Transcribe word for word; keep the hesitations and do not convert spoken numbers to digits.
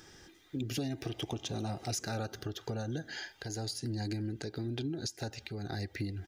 ብዙ አይነት ፕሮቶኮሎች አለ አስከ አራት ፕሮቶኮል አለ ከዛ ውስጥ እኛ ጋር የምንጠቀመው ምንድነው ስታቲክ የሆነ አይፒ ነው